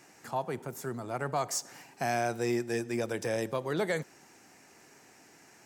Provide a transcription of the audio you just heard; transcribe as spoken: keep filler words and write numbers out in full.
copy put through my letterbox uh, the, the, the other day. But we're looking